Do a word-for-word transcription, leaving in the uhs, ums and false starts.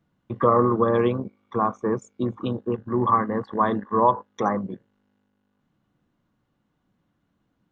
A girl wearing glasses is in a blue harness while rock climbing.